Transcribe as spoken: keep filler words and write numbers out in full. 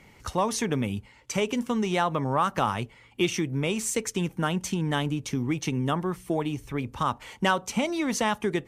Closer to Me, taken from the album Rockeye, issued May sixteenth, nineteen ninety-two, reaching number forty-three pop. Now, ten years after